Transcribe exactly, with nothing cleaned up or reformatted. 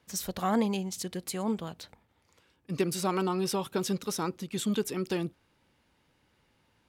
das Vertrauen in die Institution dort. In dem Zusammenhang ist auch ganz interessant, die Gesundheitsämter in